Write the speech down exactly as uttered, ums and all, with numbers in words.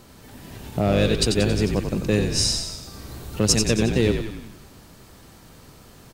haber hecho viajes importantes recientemente. Yo